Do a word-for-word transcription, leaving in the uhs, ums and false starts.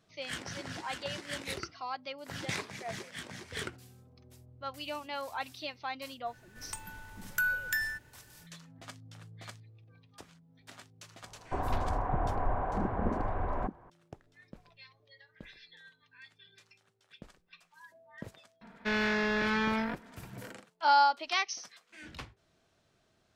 things and I gave them this cod, they would lead us to treasure. But we don't know, I can't find any dolphins. Uh, pickaxe?